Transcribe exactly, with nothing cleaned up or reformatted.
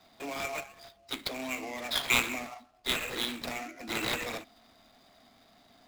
Então agora as firmas dia trinta de década